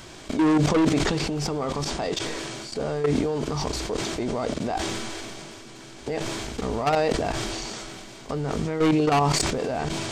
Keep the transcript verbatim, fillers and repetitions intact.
you'll probably be clicking somewhere across the page. So you want the hotspot to be right there. Yep, right there. On that very last bit there.